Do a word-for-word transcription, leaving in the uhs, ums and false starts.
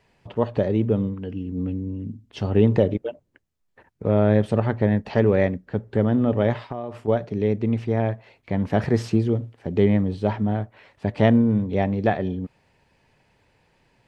تروح تقريبا من ال... من شهرين تقريبا. آه، هي بصراحة كانت حلوة يعني، كنت كمان رايحها في وقت اللي هي الدنيا فيها كان في آخر السيزون، فالدنيا مش زحمة. فكان يعني لا